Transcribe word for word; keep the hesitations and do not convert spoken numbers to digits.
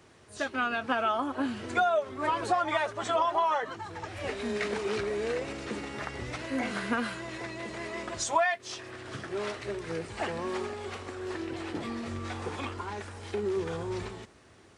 Stepping on that pedal. Let's go! We're almost home, you guys. Push it home hard. Switch!